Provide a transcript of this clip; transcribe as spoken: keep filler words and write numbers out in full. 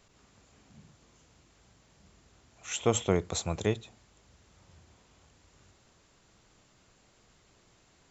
что стоит посмотреть